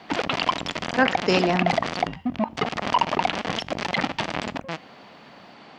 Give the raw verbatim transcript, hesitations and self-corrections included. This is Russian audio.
коктейли